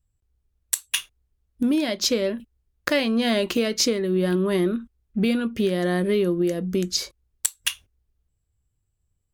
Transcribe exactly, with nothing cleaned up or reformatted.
Mia acel ka inyayo ki acel wiye angwen bino pyera aryo wiye abic.